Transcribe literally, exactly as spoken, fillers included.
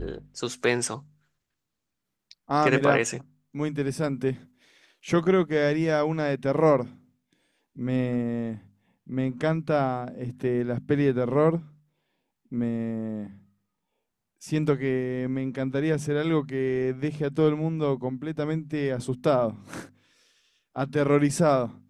el suspenso. Ah, ¿Qué te mira, parece? muy interesante. Yo creo que haría una de terror. Me, me encanta este, las pelis de terror. Me siento que me encantaría hacer algo que deje a todo el mundo completamente asustado, aterrorizado.